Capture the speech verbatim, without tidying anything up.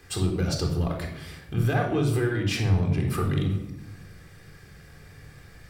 Absolute best of luck. That was very challenging for me.